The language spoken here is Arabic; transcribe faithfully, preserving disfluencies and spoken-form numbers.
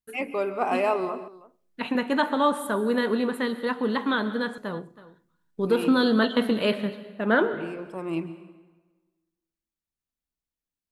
ناكل بقى يلا. احنا كده خلاص سوينا، قولي مثلا الفراخ واللحمه عندنا استوى، وضفنا ماشي. الملح في الاخر، تمام. ايوه تمام.